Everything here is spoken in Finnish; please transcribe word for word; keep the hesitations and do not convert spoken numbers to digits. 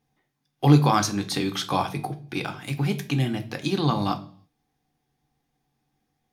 Olikohan se nyt se yksi kahvikuppi ja ei kun hetkinen, että illalla